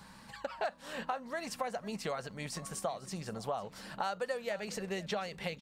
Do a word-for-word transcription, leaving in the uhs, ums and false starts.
I'm really surprised that Meteor hasn't moved since the start of the season as well. Uh, but no, yeah, basically the giant pig